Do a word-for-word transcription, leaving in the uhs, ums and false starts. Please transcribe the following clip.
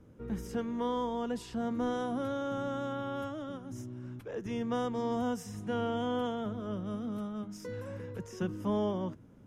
احتمالش هم هست بدیمم و از دست اتفاق